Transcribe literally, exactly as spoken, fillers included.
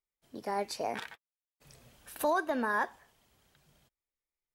You got a chair. Fold them up.